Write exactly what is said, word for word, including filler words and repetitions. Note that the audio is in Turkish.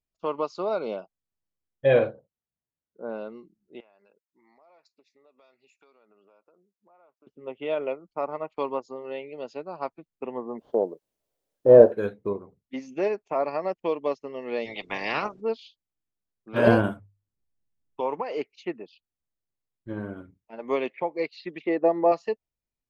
çorbası var ya. Evet. e, Yani Maraş dışında ben hiç görmedim zaten. Maraş dışındaki yerlerde tarhana çorbasının rengi mesela hafif kırmızımsı olur. Evet, evet doğru. Bizde tarhana çorbasının rengi beyazdır ve He, çorba ekşidir. he. Hani böyle çok ekşi bir şeyden bahsetmiyorum.